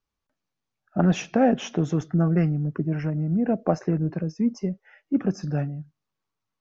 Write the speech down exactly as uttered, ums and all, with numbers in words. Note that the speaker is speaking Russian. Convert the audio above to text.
Она считает, что за установлением и поддержанием мира последует развитие и процветание.